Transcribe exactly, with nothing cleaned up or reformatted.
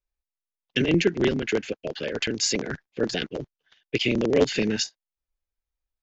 An injured Real Madrid football player turned singer, for example, became the world-famous